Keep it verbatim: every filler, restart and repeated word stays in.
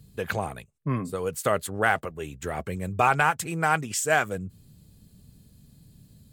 declining. Hmm. So it starts rapidly dropping. And by nineteen ninety-seven,